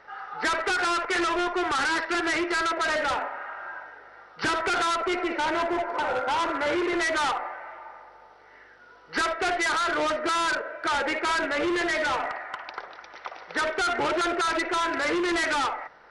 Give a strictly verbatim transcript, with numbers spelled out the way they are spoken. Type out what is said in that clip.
जब तक आपके लोगों को महाराष्ट्र नहीं जाना पड़ेगा, जब तक आपके किसानों को काम नहीं मिलेगा, जब तक यहां रोजगार का अधिकार नहीं मिलेगा, जब तक भोजन का अधिकार नहीं मिलेगा,